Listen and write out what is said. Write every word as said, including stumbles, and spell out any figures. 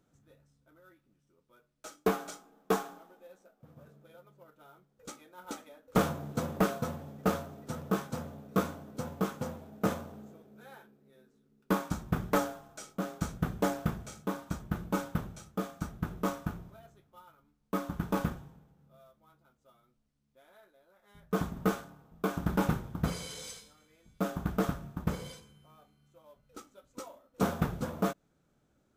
this. I mean, or you can just do it, but remember this. Let's play it on the floor time. In the hi-hat. So then is classic Bonham uh, wonton song. Da, da, da, da. You know what I mean? Um, so it's up slower.